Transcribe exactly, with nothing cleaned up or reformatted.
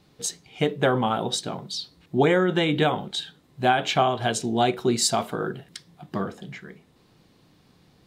hit their milestones. Where they don't, that child has likely suffered a birth injury.